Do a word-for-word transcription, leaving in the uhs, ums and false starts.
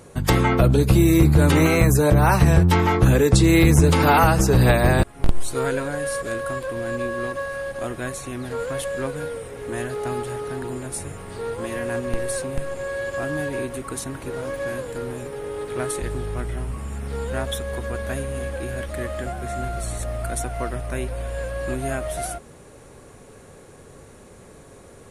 अब की कमी जरा है, हर चीज खास है। So hello guys, welcome to my new blog. और गाइस ये मेरा फर्स्ट ब्लॉग है। मैं रहता हूँ झारखंड गुना से। मेरा नाम नीरज सिंह है और मेरी एजुकेशन की बात करें तो मैं क्लास एट में पढ़ रहा हूँ। और आप सबको पता ही है कि हर क्रिएटर को किसी न किसी का सपोर्ट रहता ही। मुझे आपसे